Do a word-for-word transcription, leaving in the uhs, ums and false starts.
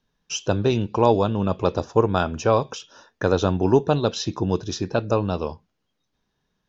També inclouen una plataforma amb jocs que desenvolupen la psicomotricitat del nadó.